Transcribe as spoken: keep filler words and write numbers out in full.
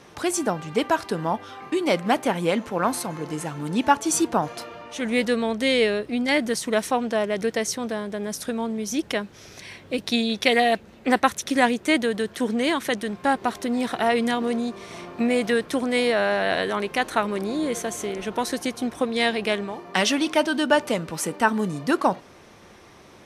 président du département, une aide matérielle pour l'ensemble des harmonies participantes. Je lui ai demandé une aide sous la forme de la dotation d'un instrument de musique et qui, qui a la, la particularité de, de tourner, en fait, de ne pas appartenir à une harmonie, mais de tourner euh, dans les quatre harmonies. Et ça, je pense que c'est une première également. Un joli cadeau de baptême pour cette harmonie de Canton.